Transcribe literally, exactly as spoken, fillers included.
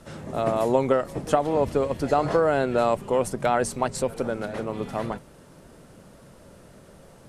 uh, longer travel of the, of the damper, and uh, of course the car is much softer than, uh, than on the tarmac.